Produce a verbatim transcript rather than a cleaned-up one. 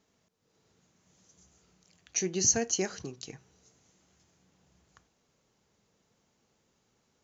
чудеса техники